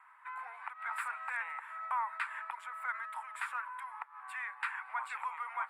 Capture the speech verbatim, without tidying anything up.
compte de personne d'aide, hein. Donc je fais mes trucs seul tout. Yeah. Moitié rebeu, moitié